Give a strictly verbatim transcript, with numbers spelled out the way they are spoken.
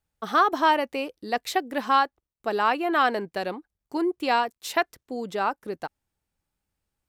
महाभारते लक्षगृहात् पलायनानन्तरं कुन्त्या छथ् पूजा कृता।